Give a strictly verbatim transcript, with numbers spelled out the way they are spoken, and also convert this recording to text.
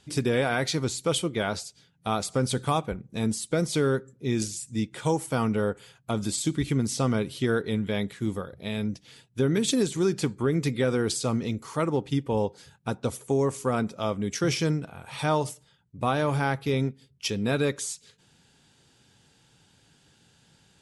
Today, I actually have a special guest, uh, Spencer Coppin. And Spencer is the co-founder of the Superhuman Summit here in Vancouver. And their mission is really to bring together some incredible people at the forefront of nutrition, uh, health, biohacking, genetics.